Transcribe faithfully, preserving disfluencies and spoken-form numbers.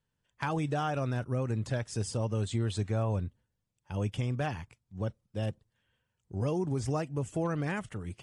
how he died on that road in Texas all those years ago and how he came back, what that road was like before him after he